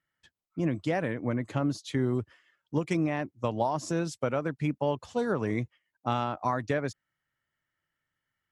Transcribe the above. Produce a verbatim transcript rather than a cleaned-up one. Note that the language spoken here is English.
you know, get it when it comes to looking at the losses, but other people clearly uh, are devastated.